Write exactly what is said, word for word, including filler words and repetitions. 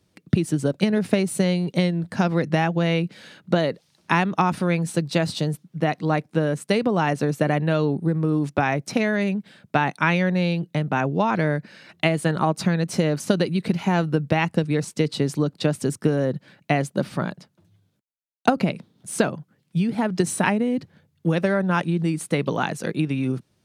pieces of interfacing and cover it that way. But I'm offering suggestions that, like the stabilizers that I know remove by tearing, by ironing, and by water, as an alternative so that you could have the back of your stitches look just as good as the front. Okay, so you have decided whether or not you need stabilizer. Either you've